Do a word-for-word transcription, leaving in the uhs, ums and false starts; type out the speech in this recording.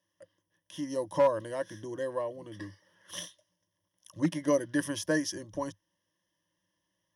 Keep your car, nigga. I can do whatever I want to do. We can go to different states and point